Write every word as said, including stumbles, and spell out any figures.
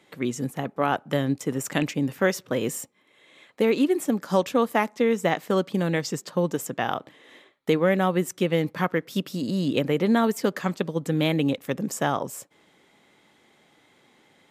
reasons that brought them to this country in the first place. There are even some cultural factors that Filipino nurses told us about. They weren't always given proper P P E, and they didn't always feel comfortable demanding it for themselves.